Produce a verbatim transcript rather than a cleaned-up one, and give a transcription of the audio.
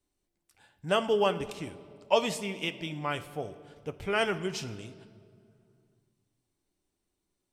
Number one, the queue. Obviously, it being my fault. The plan originally